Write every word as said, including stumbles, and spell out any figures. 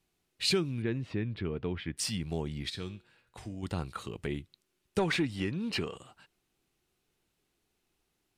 圣人贤者都是寂寞一生，枯淡可悲，倒是隐者